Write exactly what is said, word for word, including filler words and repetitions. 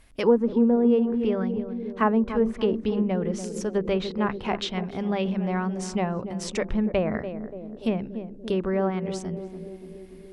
It was a humiliating feeling, having to escape being noticed so that they should not catch him and lay him there on the snow and strip him bare. Him, Gabriel Anderson.